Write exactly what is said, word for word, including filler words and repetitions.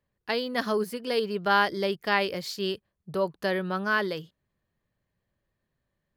ꯑꯩꯅ ꯍꯧꯖꯤꯛ ꯂꯩꯔꯤꯕ ꯂꯩꯀꯥꯏ ꯑꯁꯤ ꯗꯣꯛꯇꯔ ꯃꯉꯥ ꯂꯩ꯫